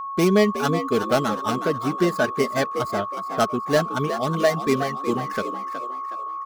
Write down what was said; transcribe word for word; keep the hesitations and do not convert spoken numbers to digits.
Payment आमी करताना आमकां जीपे सारखे ॲप आसा तातूंतल्यान आमी ऑनलायन पेमेंट करूंक शकता.